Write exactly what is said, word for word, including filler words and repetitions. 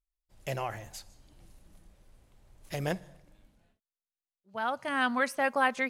in our hands. Amen. Welcome. We're so glad you're